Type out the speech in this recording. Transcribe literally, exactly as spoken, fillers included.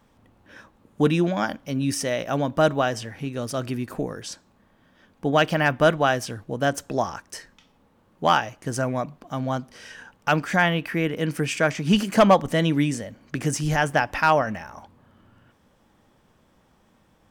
What do you want? And you say, I want Budweiser. He goes, I'll give you Coors. But why can't I have Budweiser? Well, that's blocked. Why? Because I want, I want, I'm trying to create an infrastructure. He can come up with any reason because he has that power now.